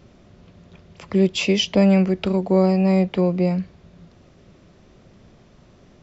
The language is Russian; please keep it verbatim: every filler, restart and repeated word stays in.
включи что нибудь другое на ютубе